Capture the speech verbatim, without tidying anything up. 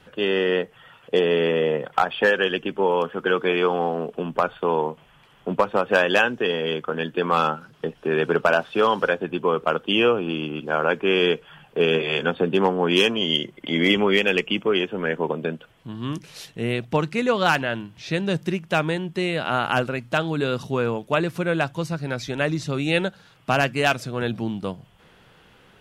Que eh, ayer el equipo yo creo que dio un, un paso un paso hacia adelante eh, con el tema este, de preparación para este tipo de partidos, y la verdad que eh, nos sentimos muy bien y, y vi muy bien al equipo y eso me dejó contento. Uh-huh. eh, ¿Por qué lo ganan? Yendo estrictamente a, al rectángulo de juego, ¿cuáles fueron las cosas que Nacional hizo bien para quedarse con el punto?